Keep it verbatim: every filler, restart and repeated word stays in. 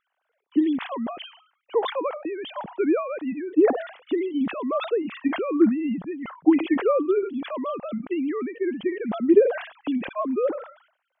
Kimi insanlar çok salak diye ve şanslı bir haber geliyor diye, kimi insanlar da istikrarlı diye izleniyor. Bu istikrarlı insanlardan en örnek verileceklerden biri Filmde Fan'da